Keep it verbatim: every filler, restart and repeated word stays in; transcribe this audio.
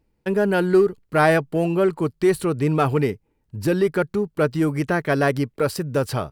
सिङ्गनल्लुर प्रायः पोङ्गलको तेस्रो दिनमा हुने जल्लिकट्टू प्रतियोगिताका लागि प्रसिद्ध छ।